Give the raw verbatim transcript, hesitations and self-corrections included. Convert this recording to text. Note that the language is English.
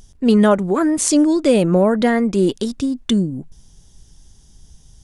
Me not one single day more than day eighty-two.